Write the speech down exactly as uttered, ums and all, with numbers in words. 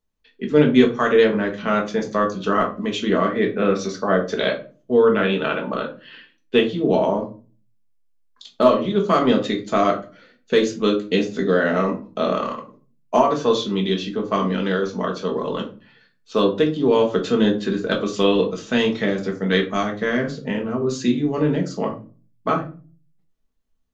If you want to be a part of that when that content starts to drop, make sure y'all hit uh, subscribe to that. four ninety-nine a month. Thank you all. Oh, you can find me on TikTok, Facebook, Instagram, uh, all the social medias. You can find me on there as Martell Roland. So thank you all for tuning into this episode of Same Cast Different Day podcast, and I will see you on the next one. Bye.